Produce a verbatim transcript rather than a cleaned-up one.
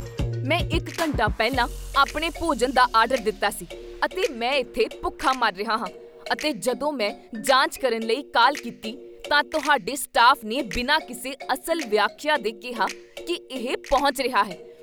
ਮੈਂ ਇੱਕ ਘੰਟਾ ਪਹਿਲਾਂ ਆਪਣੇ ਭੋਜਨ ਦਾ ਆਰਡਰ ਦਿੱਤਾ ਸੀ ਅਤੇ ਮੈਂ ਇੱਥੇ ਭੁੱਖਾ ਮਰ ਰਿਹਾ ਹਾਂ ਅਤੇ ਜਦੋਂ ਮੈਂ ਜਾਂਚ ਕਰਨ ਲਈ ਕਾਲ ਕੀਤੀ ਤਾਂ ਤੁਹਾਡੇ ਸਟਾਫ ਨੇ ਬਿਨਾਂ ਕਿਸੇ ਅਸਲ ਵਿਆਖਿਆ ਦੇ ਕਿਹਾ ਕੀ ਇਹ ਪਹੁੰਚ ਰਿਹਾ ਹੈ।